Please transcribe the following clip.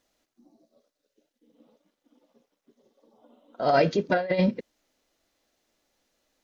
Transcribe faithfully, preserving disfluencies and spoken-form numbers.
Ay, qué padre.